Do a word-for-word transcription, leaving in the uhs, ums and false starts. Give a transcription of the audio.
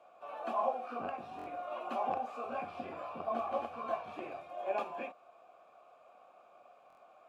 A whole collection, a whole selection, I'm a whole collection, and I'm big.